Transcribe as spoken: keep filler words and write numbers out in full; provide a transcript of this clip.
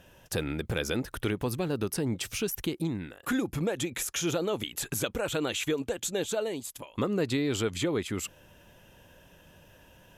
Cenny prezent, który pozwala docenić wszystkie inne. Klub Magic z Krzyżanowic zaprasza na świąteczne szaleństwo. Mam nadzieję, że wziąłeś już